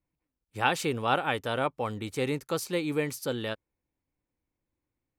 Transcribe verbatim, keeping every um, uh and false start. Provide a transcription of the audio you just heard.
ह्या शेनवार आयतारा पॉन्डीचेरींत कसले इवँट्स चल्ल्यात?